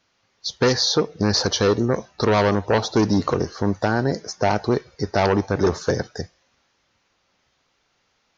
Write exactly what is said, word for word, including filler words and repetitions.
Spesso nel sacello trovavano posto edicole, fontane, statue e tavoli per le offerte.